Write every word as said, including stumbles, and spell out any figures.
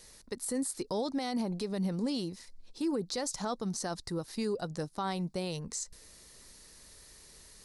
But since the old man had given him leave, he would just help himself to a few of the fine things.